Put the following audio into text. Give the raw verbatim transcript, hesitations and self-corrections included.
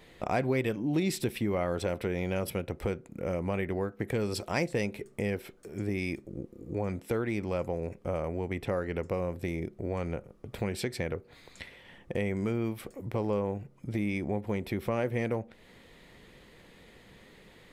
I'd wait at least a few hours after the announcement to put uh, money to work, because I think if the one thirty level uh, will be target above the one twenty-six handle, a move below the one point two five handle